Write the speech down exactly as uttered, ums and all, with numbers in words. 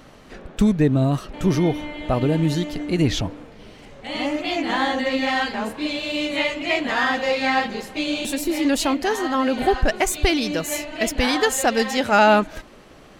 Tout démarre toujours par de la musique et des chants. Je suis une chanteuse dans le groupe Espelidos. Espelidos, ça veut dire euh,